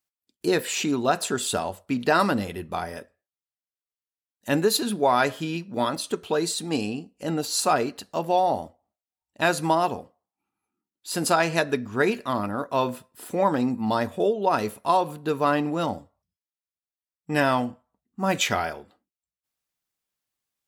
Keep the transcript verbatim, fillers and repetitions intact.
if she lets herself be dominated by it. And this is why he wants to place me in the sight of all, as model, since I had the great honor of forming my whole life of divine will. Now, my child,